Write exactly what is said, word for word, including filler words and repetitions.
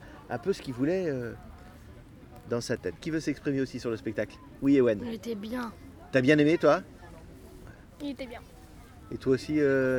un peu ce qu'il voulait euh, dans sa tête. Qui veut s'exprimer aussi sur le spectacle? Oui, Ewen. Il était bien. T'as bien aimé, toi? Il était bien. Et toi aussi euh...